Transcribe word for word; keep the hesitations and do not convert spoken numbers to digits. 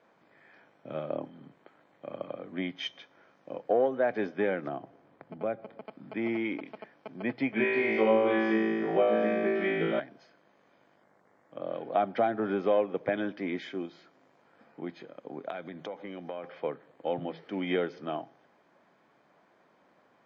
um, uh, reached. Uh, all that is there now. But the nitty-gritty is always in what is in between the lines. Uh, I'm trying to resolve the penalty issues, which I've been talking about for almost two years now.